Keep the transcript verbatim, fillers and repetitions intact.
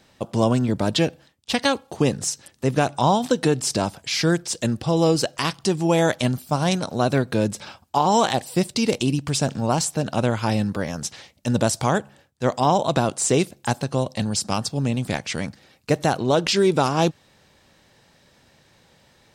Blowing your budget? Check out Quince. They've got all the good stuff, shirts and polos, activewear, and fine leather goods, all at fifty to eighty percent less than other high-end brands. And the best part? They're all about safe, ethical, and responsible manufacturing. Get that luxury vibe